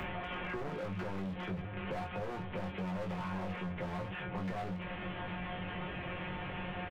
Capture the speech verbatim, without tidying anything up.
short of going to Bethel, Bethel, the house of God, where God